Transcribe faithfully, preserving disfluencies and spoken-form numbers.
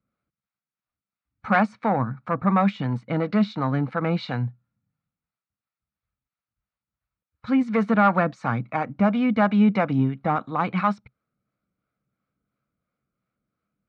Press four for promotions and additional information. Please visit our website at w w w dot lighthouse